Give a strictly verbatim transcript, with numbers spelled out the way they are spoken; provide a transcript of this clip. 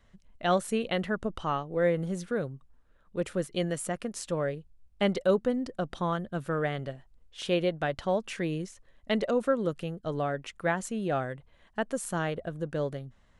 Elsie and her papa were in his room, which was in the second story, and opened upon a veranda, shaded by tall trees and overlooking a large grassy yard at the side of the building.